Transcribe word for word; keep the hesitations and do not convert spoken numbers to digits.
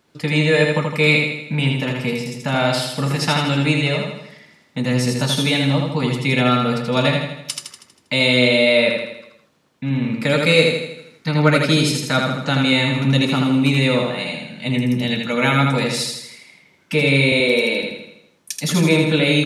Este vídeo es porque mientras que estás procesando el vídeo, mientras que se está subiendo, pues yo estoy grabando esto, ¿vale? Eh, mm, creo que tengo por aquí, se está también renderizando un vídeo en, en, en el programa, pues que es un gameplay